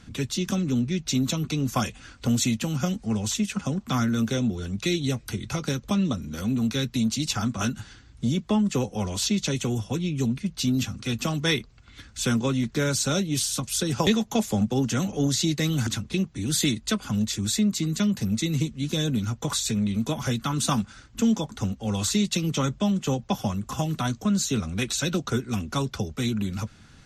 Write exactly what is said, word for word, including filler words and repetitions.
嘅資金用於戰爭經費，同時仲向俄羅斯出口大量嘅無人機以及其他嘅軍民兩用嘅電子產品，以幫助俄羅斯製造可以用於戰場嘅裝備。上個月嘅十一月十四號，美國國防部長奧斯汀係曾經表示，執行朝鮮戰爭停戰協議嘅聯合國成員國係擔心中國同俄羅斯正在幫助北韓擴大軍事能力，使到佢能夠逃避聯合。